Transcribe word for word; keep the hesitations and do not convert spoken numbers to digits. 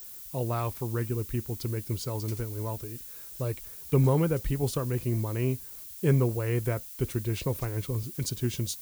allow for regular people to make themselves infinitely wealthy. Like, the moment that people start making money in the way that the traditional financial institutions